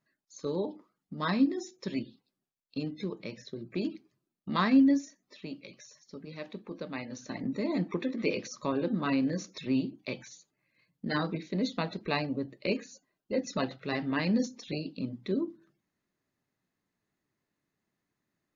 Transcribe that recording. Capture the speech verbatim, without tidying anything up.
So minus three into x will be minus three x. So we have to put the minus sign there and put it in the x column, minus three x. Now we finished multiplying with x. Let's multiply minus three into